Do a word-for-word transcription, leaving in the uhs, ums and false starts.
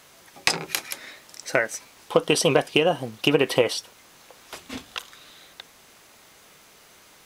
So let's put this thing back together and give it a test.